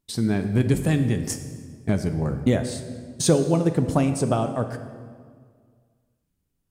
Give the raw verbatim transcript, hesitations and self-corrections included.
The, the defendant, as it were. Yes. So one of the complaints about our